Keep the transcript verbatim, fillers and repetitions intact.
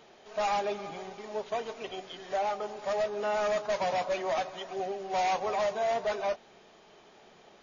فعليهم بمصيطهم إلا من تولى وكفر فيعذبه الله العذاب الأكبر.